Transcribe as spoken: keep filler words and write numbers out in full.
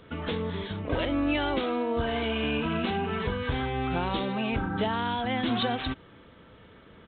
When you're away, call me darling, just